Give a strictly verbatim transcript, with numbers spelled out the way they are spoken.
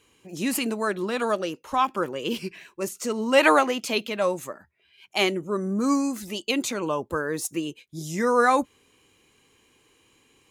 using the word literally properly, was to literally take it over and remove the interlopers, the Euro